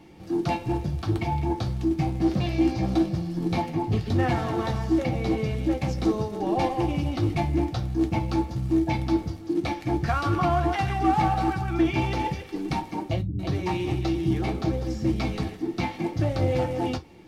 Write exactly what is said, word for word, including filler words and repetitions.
Now I say, let's go walking. Come on and walk with me, and baby, you will see, baby,